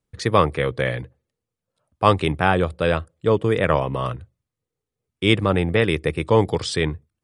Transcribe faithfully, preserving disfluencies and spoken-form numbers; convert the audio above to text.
vankeuteen. Pankin pääjohtaja joutui eroamaan. Idmanin veli teki konkurssin